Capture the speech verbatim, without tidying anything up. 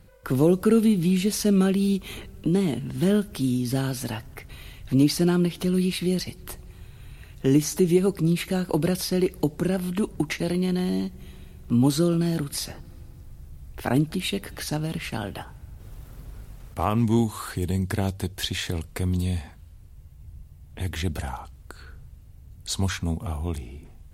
K Volkerovi víže se malý, ne, velký zázrak, v nějž se nám nechtělo již věřit. Listy v jeho knížkách obracely opravdu učerněné, mozolné ruce. František Xaver Šalda. Pán Bůh jedenkrát přišel ke mně jak žebrák, s mošnou a holí.